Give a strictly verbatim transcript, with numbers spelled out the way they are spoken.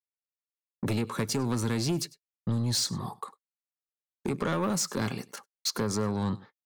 Глеб хотел возразить, но не смог. «Ты права, Скарлетт», — сказал он.